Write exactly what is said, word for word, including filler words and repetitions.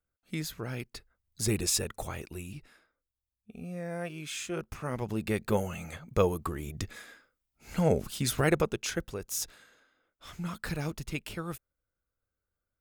He's right, Zeta said quietly. Yeah, you should probably get going, Bo agreed. No, he's right about the triplets. I'm not cut out to take care of